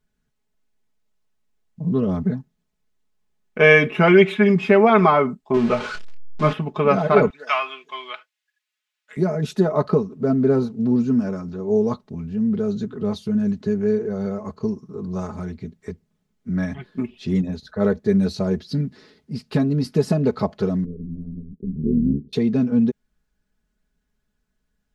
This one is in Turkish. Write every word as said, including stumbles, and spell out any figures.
Olur abi. Ee, söylemek istediğin bir şey var mı abi bu konuda? Nasıl bu kadar Ya yok. sakin kaldığın konuda? Ya işte akıl. Ben biraz burcum herhalde. Oğlak burcum. Birazcık rasyonelite ve e, akılla hareket etme şeyine, karakterine sahipsin. Kendim istesem de kaptıramıyorum. Yani. Beynim şeyden önde